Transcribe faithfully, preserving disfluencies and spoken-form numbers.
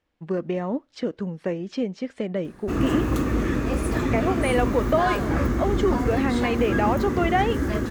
vừa béo, chở thùng giấy trên chiếc xe đẩy cũ kỹ. Cái hộp này là của tôi, ông chủ cửa hàng này để đó cho tôi đấy.